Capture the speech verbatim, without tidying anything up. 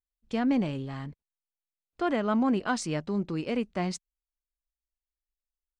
kaikkea meneillään. Todella moni asia tuntui erittäin